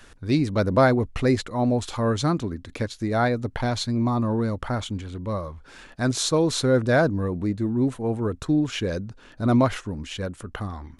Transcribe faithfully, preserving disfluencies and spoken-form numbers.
These, by the by, were placed almost horizontally to catch the eye of the passing monorail passengers above, and so served admirably to roof over a tool shed and a mushroom shed for Tom.